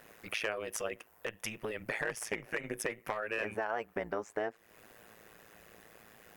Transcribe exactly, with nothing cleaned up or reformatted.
show, it's like a deeply embarrassing thing to take part in. Is that like Bindle Stiff?